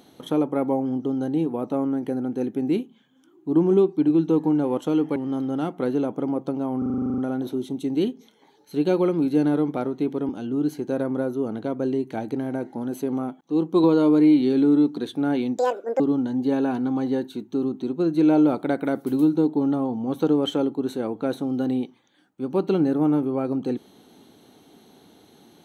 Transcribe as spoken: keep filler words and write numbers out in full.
వర్షాల ప్రభావం ఉంటుందని వాతావరణ కేంద్రం తెలిపింది. ఉరుములు పిడుగులతో కూడిన వర్షాలు పడినందున ప్రజలు అప్రమత్తంగా ఉండాలని సూచించింది. శ్రీకాకుళం, విజయనగరం, పార్వతీపురం, అల్లూరి సీతారామరాజు, అనకాపల్లి, కాకినాడ, కోనసీమ, తూర్పుగోదావరి, ఏలూరు, కృష్ణా, ఎన్టీఆర్, నంద్యాల, అన్నమయ్య, చిత్తూరు, తిరుపతి జిల్లాల్లో అక్కడక్కడ పిడుగులతో కూడిన మోస్తరు వర్షాలు కురిసే అవకాశం ఉందని విపత్తుల నిర్వహణ విభాగం తెలిపింది.